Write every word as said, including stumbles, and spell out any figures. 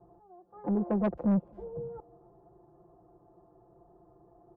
Алиса, заткнись.